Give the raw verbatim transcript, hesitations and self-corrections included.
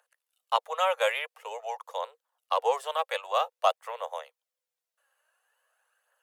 আপোনাৰ গাড়ীৰ ফ্লোৰবোৰ্ডখন আৱৰ্জনা পেলোৱা পাত্ৰ নহয়।